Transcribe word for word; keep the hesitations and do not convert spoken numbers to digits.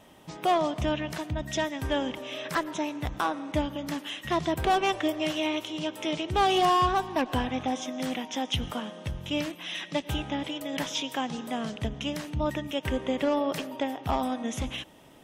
보도를 건너자는 우리 앉아있는 언덕을 넘어가다 보면 그녀의 기억들이 모여 널 바래다시느라 자주 걷던 길 날 기다리느라 시간이 남던 길 모든 게 그대로인데 어느새